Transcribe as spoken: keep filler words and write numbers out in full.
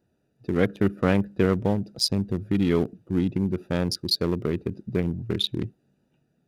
Director Frank Darabont sent a video greeting the fans who celebrated the anniversary.